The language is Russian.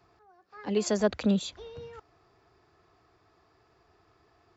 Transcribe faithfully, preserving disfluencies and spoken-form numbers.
алиса заткнись